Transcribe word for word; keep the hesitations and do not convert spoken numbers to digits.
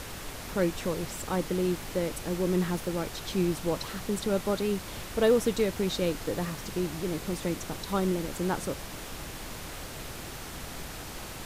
pro-choice. I believe that a woman has the right to choose what happens to her body, but I also do appreciate that there has to be, you know, constraints about time limits and that sort of